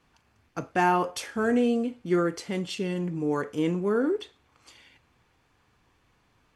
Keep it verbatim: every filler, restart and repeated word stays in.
about turning your attention more inward